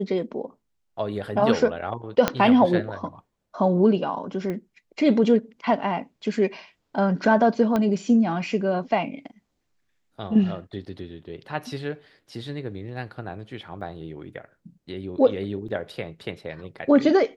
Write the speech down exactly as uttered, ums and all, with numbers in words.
就这一部。哦，也很然后是久了，然后对，印象不反正很无很深了是吧？很无聊，就是这一部就是太爱，就是嗯抓到最后那个新娘是个犯人。嗯，嗯嗯，对对对对对，他其实其实那个《名侦探柯南》的剧场版也有一点儿，也有我也有一点儿骗骗钱那感觉。我觉得